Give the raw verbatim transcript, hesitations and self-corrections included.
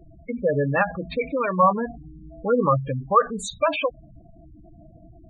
He said in that particular moment, we're the most important special